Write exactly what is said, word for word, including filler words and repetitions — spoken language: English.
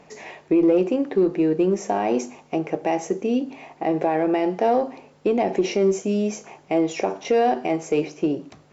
relating to building size and capacity, environmental inefficiencies, and structure and safety.